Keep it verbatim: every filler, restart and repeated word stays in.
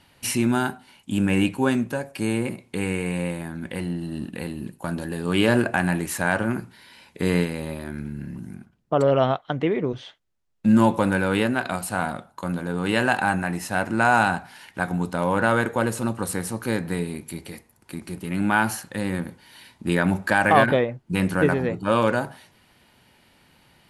Y me di cuenta que eh, el- el- cuando le doy al analizar, eh, Para lo de los antivirus. no, cuando le doy a, ana- o sea, cuando le doy a, la- a analizar la, la computadora a ver cuáles son los procesos que, de- que, que- que- que tienen más, eh, digamos, Ah, ok. carga dentro de Sí, la sí, sí. computadora,